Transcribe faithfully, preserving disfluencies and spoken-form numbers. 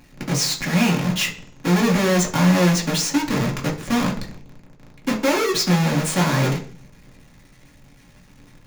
It was strange. The little girl's eyes were scintillant with thought. "It warms me inside."